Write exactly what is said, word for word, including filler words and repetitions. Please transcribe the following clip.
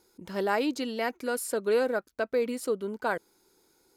धलाई जिल्ल्यांतल्यो सगळ्यो रक्तपेढी सोदून काड.